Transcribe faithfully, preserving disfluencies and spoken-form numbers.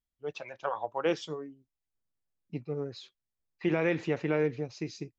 lo echan del trabajo por eso y, y todo eso. Filadelfia, Filadelfia, sí, sí.